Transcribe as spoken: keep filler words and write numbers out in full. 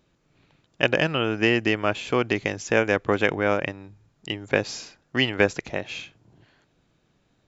at the end of the day they must show they can sell their project well and invest reinvest the cash